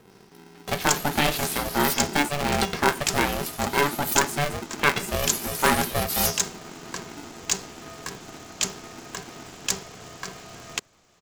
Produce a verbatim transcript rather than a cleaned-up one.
The Transportation Centre has designated traffic lanes for airport buses, taxis and private vehicles.